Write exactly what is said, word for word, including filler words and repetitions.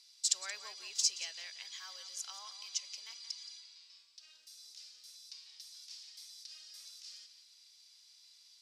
story will weave together and how it is all interconnected.